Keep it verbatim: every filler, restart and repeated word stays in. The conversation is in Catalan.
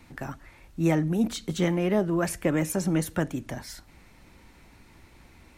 i al mig genera dues cabeces més petites.